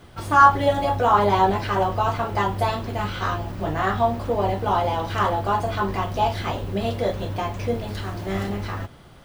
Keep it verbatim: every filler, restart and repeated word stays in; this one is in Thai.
ทราบเรื่องเรียบร้อยแล้วนะคะแล้วก็ทำการแจ้งไปทางหัวหน้าห้องครัวเรียบร้อยแล้วค่ะแล้วก็จะทำการแก้ไขไม่ให้เกิดเหตุการณ์ขึ้นในครั้งหน้านะคะ